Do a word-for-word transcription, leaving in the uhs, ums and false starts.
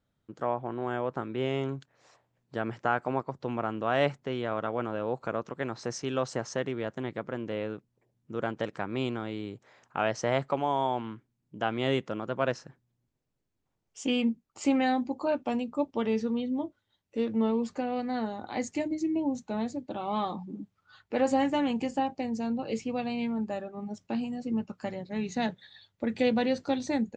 un trabajo nuevo también. Ya me estaba como acostumbrando a este y ahora, bueno, debo buscar otro que no sé si lo sé hacer y voy a tener que aprender durante el camino y a veces es como, mm, da miedito, ¿no te parece? Sí, sí me da un poco de pánico por eso mismo, que no he buscado nada. Ah, es que a mí sí me gustaba ese trabajo. Pero sabes también que estaba pensando, es que igual ahí me mandaron unas páginas y me tocaría revisar, porque hay varios call centers.